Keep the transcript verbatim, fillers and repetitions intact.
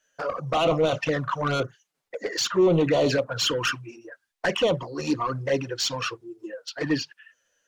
uh, bottom left-hand corner, screwing you guys up on social media. I can't believe how negative social media is. I just,